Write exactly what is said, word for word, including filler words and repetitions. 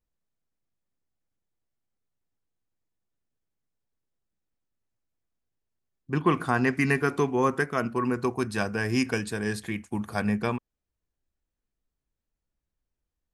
बिल्कुल, खाने पीने का तो बहुत है, कानपुर में तो कुछ ज्यादा ही कल्चर है स्ट्रीट फूड खाने का।